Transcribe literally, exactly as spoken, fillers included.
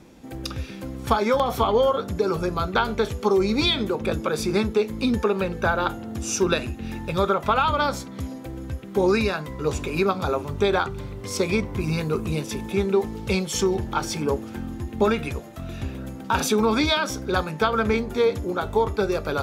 falló a favor de los demandantes, prohibiendo que el presidente implementara su ley. En otras palabras, podían los que iban a la frontera seguir pidiendo y insistiendo en su asilo político. Hace unos días, lamentablemente, una corte de apelación